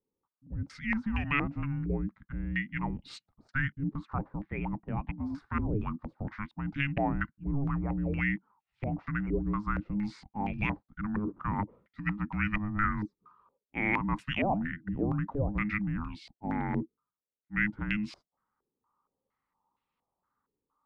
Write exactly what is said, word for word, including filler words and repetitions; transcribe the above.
It's easy to imagine, like, a, you know, state infrastructure falling apart, but this is federal infrastructure. It's maintained by literally one of the only functioning organizations uh, left in America to the degree that it is. Uh, and that's the Army. The Army Corps of Engineers uh, maintains